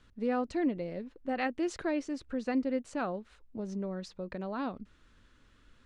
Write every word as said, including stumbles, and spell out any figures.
The alternative that at this crisis presented itself was nor spoken aloud.